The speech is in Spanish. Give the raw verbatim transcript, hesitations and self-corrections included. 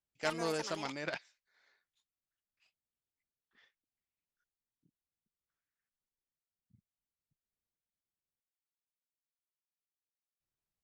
de, de esa manera. manera.